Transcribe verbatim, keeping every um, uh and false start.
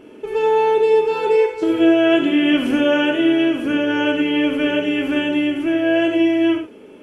Veni, veni, veni, veni, veni, veni.